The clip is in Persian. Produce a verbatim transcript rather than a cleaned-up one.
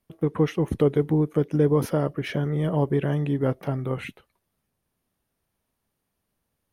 به پشت افتاده بود و لباس ابریشمی آبی رنگی بر تن داشت.